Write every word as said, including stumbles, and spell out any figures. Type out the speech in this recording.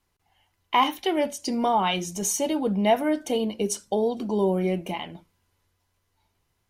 After its demise, the city would never attain its old glory again.